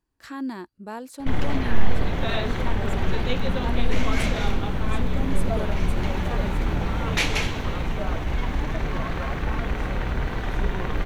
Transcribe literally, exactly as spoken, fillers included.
खानआ बालचन्द्र मेननजों दिथा होजानाय मालयालम सावथुन सुगम सुंदरमजों जागायजेनो।